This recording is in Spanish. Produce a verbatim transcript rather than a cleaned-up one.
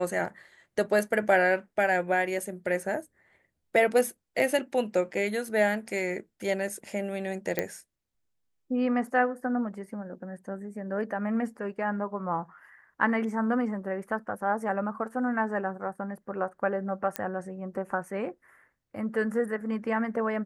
O sea, te puedes preparar para varias empresas, pero pues es el punto, que ellos vean que tienes genuino interés. Y me está gustando muchísimo lo que me estás diciendo y también me estoy quedando como analizando mis entrevistas pasadas y a lo mejor son unas de las razones por las cuales no pasé a la siguiente fase. Entonces definitivamente voy a